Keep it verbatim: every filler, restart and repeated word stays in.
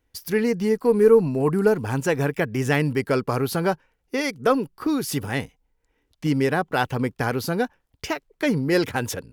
स्त्रीले दिएको मेरो मोड्युलर भान्साघरका डिजाइन विकल्पहरूसँग एकदम खुसी भएँ। ती मेरा प्राथमिकताहरूसँग ठ्याक्कै मेल खान्छन्।